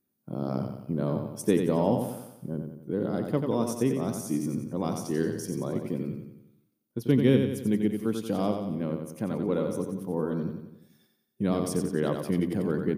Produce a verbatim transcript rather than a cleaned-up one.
Uh, you know, state golf. You know, there, I covered a lot of state last season or last year. It seemed like, and it's been good. It's been a good first job. You know, it's kind of what I was looking for, and you know, obviously have a great opportunity to cover a good